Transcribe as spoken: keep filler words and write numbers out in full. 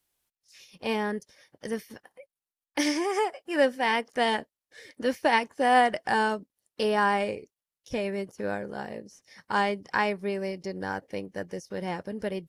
And the f- the fact that the fact that um, A I came into our lives, I I really did not think that this would happen, but it